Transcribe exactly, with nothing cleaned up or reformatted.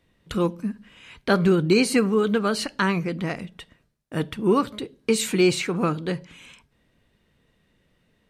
trokken, dat door deze woorden was aangeduid. Het woord is vlees geworden